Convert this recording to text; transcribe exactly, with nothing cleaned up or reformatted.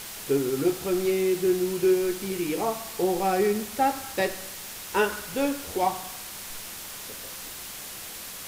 Le premier de nous deux qui rira aura une tapette. Un, deux, trois.